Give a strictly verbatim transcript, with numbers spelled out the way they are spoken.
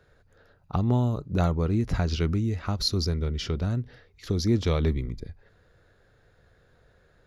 اما درباره تجربه حبس و زندانی شدن یک توضیح جالبی میده.